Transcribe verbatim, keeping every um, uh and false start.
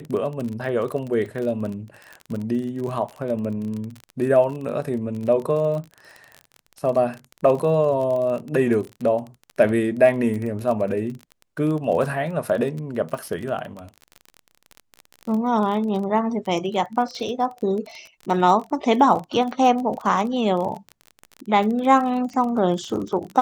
bữa mình thay đổi công việc hay là mình mình đi du học hay là mình đi đâu nữa thì mình đâu có sao ta đâu có đi được đâu, tại vì đang niềng thì làm sao mà đi, cứ mỗi tháng là phải đến gặp bác sĩ lại mà. Đúng rồi, niềng răng thì phải đi gặp bác sĩ các thứ. Mà nó có thấy bảo kiêng khem cũng khá nhiều. Đánh răng xong rồi sử dụng